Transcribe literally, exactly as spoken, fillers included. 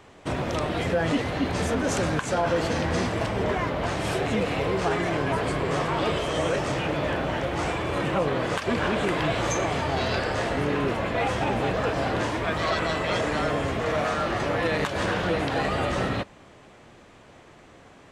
对，真的是小的兄弟，辛苦了蛮久了。